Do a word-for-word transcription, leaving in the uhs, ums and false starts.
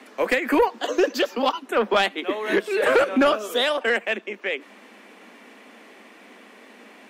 Okay, cool. And then just walked away. No red shit. No, no, no sail or anything.